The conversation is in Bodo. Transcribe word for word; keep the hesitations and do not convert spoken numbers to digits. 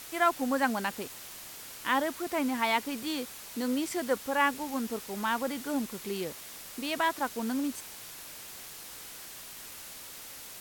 रावखौ मोजां मोनाखै आरो फोथायनो हायाखै दि नोंनि सोदोबफोरा गुबुनफोरखौ माबोरै गोहोम खोख्लैयो। बे बाथ्राखौ नों मिथि